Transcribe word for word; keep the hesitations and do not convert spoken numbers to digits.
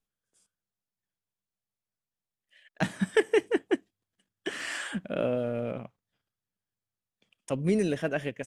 آه... طب مين اللي خد اخر كاس